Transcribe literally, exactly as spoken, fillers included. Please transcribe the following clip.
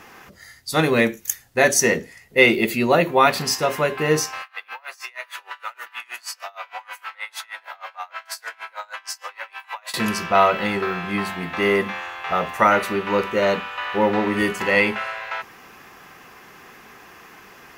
So anyway, that's it. Hey, if you like watching stuff like this, and you want to see actual gun reviews, uh, more information about certain guns, or you have any questions about any of the reviews we did, uh, products we've looked at, or what we did today,